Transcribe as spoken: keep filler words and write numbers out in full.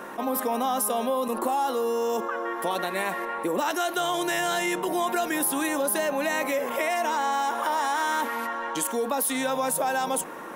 Vamos com nosso amor no colo. Foda, né? Eu largadão, nem aí pro compromisso. E você, mulher guerreira. Desculpa se a voz falhar, mas